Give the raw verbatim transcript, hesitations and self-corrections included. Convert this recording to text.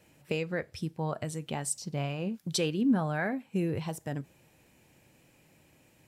Favorite people as a guest today, J D Miller, who has been a